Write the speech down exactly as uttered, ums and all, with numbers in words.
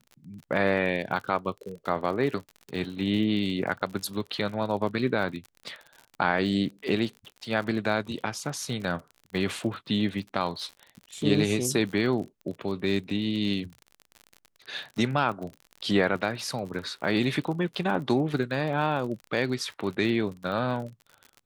é, acaba com o cavaleiro, ele acaba desbloqueando uma nova habilidade. Aí ele tinha a habilidade assassina, meio furtiva e tal. E Sim, ele sim. recebeu o poder de, de mago, que era das sombras. Aí ele ficou meio que na dúvida, né? Ah, eu pego esse poder ou não?